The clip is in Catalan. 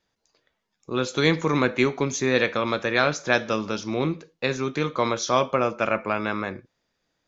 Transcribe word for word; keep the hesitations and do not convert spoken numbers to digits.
L'estudi informatiu considera que el material extret del desmunt és útil com a sòl per al terraplenament.